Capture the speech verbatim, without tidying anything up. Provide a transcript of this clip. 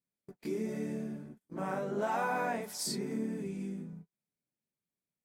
give my life to you.